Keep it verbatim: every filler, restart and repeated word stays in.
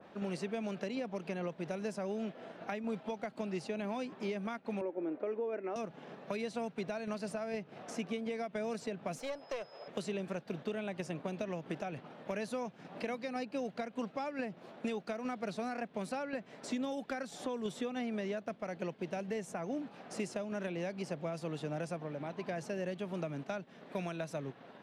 El municipio de Montería, porque en el hospital de Sahagún hay muy pocas condiciones hoy, y es más, como lo comentó el gobernador, hoy esos hospitales no se sabe si quién llega peor, si el paciente o si la infraestructura en la que se encuentran los hospitales. Por eso creo que no hay que buscar culpables ni buscar una persona responsable, sino buscar soluciones inmediatas para que el hospital de Sahagún sí sea una realidad y se pueda solucionar esa problemática, ese derecho fundamental como es la salud.